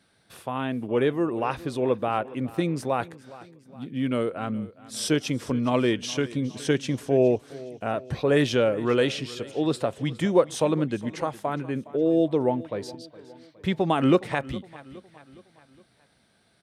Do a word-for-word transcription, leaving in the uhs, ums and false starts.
find whatever life is all about in things like, you know, um, searching for knowledge, searching, searching for uh, pleasure, relationships, all this stuff. We do what Solomon did. We try to find it in all the wrong places. People might look happy.